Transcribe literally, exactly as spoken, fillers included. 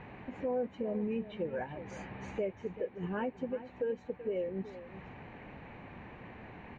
Authority on meteorites stated that the height of its first appearance